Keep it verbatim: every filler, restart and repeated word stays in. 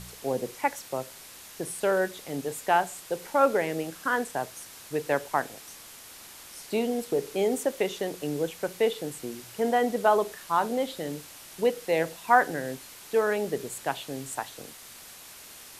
or the textbook to search and discuss the programming concepts with their partners. Students with insufficient English proficiency can then develop cognition with their partners during the discussion session.